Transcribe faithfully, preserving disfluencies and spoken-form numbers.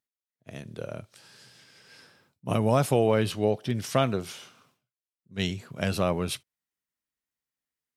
And uh, my wife always walked in front of me as I was